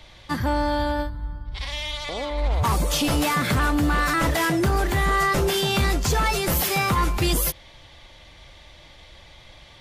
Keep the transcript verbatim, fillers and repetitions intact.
अखिया हमारा नूरानी जैसे